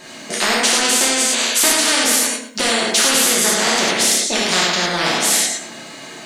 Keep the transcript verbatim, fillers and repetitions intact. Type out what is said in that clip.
Our choices, sometimes the choices of others, impact our lives.